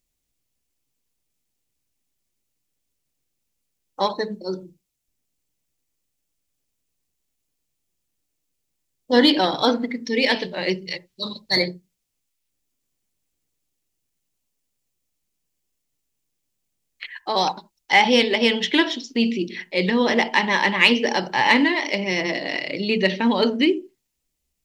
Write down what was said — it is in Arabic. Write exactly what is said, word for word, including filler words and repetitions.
اه فهمت قصدي. طريقة، قصدك الطريقة تبقى تبقى مختلفة. اه هي هي المشكلة في شخصيتي، اللي هو لا انا انا عايزة ابقى انا الليدر، فاهمة قصدي؟